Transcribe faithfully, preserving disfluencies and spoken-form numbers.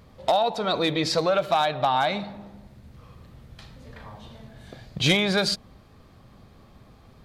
ultimately be solidified by Jesus